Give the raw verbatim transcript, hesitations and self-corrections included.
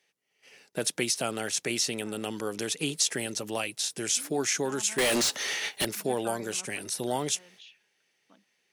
That's based on our spacing and the number of, there's eight strands of lights. There's four shorter strands and four longer strands. The long